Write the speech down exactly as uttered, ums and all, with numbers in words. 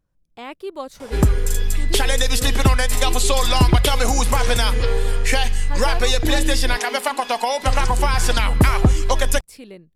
একই বছরে Charlie, they be sleeping on that nigga for so long, but tell me who's rapping now? Yeah, rapping your PlayStation, I can't be fucking talk, open back of fast now. Ah, okay, ছিলেন